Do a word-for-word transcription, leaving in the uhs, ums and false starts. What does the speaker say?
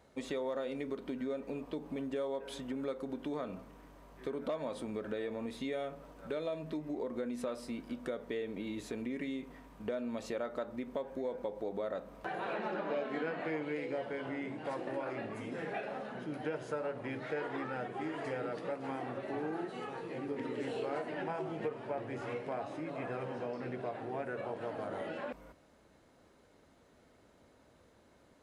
Musyawarah ini bertujuan untuk menjawab sejumlah kebutuhan, terutama sumber daya manusia dalam tubuh organisasi I K P M I sendiri dan masyarakat di Papua, Papua Barat. Kehadiran P W I K P M I Papua ini sudah secara determinatif diharapkan mampu untuk terlibat, mampu berpartisipasi di dalam pembangunan di Papua dan Papua Barat.